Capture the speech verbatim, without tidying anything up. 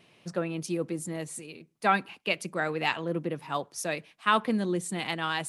going into your business don't get to grow without a little bit of help. So how can the listener and I